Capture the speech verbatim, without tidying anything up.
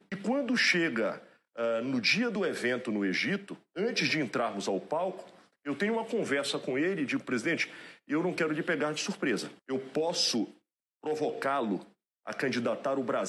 E quando chega uh, no dia do evento no Egito, antes de entrarmos ao palco, eu tenho uma conversa com ele e digo, presidente, eu não quero lhe pegar de surpresa. Eu posso provocá-lo a candidatar o Brasil